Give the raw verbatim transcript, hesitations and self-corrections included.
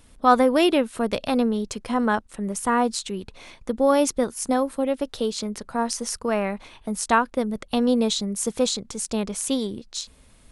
While they waited for the enemy to come up from the side street, the boys built snow fortifications across the square and stocked them with ammunition sufficient to stand a siege.